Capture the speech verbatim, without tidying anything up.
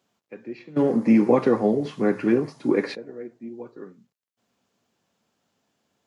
Additional dewater holes were drilled to accelerate dewatering.